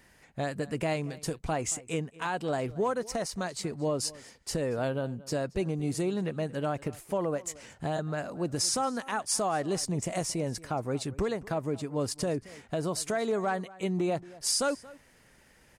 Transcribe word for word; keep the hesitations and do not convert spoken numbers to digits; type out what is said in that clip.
Uh, that the game took place in Adelaide. What a test match it was too, and, and uh, being in New Zealand, it meant that I could follow it um, uh, with the sun outside, listening to S E N's coverage. Brilliant coverage it was too, as Australia ran India so